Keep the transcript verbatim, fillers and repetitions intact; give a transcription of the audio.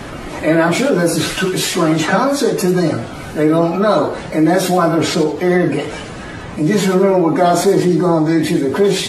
And I'm sure that's a strange concept to them. They don't know. And that's why they're so arrogant. And just remember what God says he's going to do to the Christians.